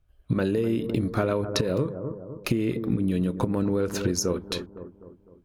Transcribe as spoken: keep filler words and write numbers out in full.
Malay Impala Hotel ki Munyonyo Commonwealth Resort.